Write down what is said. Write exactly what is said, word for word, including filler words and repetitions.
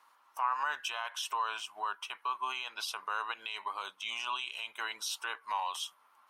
Farmer Jack's stores were typically in the suburban neighborhoods, usually anchoring strip malls.